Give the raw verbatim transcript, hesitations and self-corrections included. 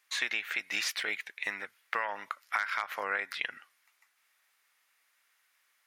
city district in the Bronx, a half a region.